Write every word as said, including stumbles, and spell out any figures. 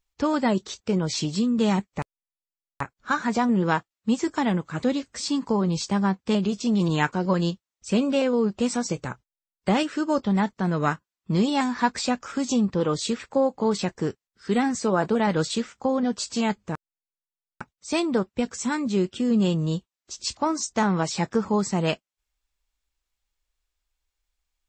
当代きっての詩人であった。母ジャンヌは、自らのカトリック信仰に従って律儀に赤子に洗礼を受けさせた。大父母となったのは、ヌイアン伯爵夫人とロシュフ公公爵、フランソワ・ドラ・ロシュフ公の父あった。せんろっぴゃくさんじゅうきゅうねんに、父コンスタンは釈放され、